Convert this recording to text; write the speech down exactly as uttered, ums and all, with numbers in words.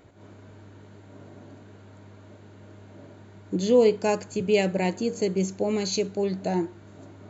джой как к тебе обратиться без помощи пульта